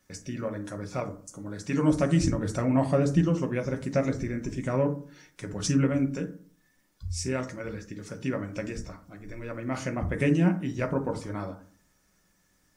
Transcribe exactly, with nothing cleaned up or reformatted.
estilo al encabezado. Como el estilo no está aquí, sino que está en una hoja de estilos, lo que voy a hacer es quitarle este identificador que posiblemente sea el que me dé el estilo. Efectivamente, aquí está. Aquí tengo ya mi imagen más pequeña y ya proporcionada.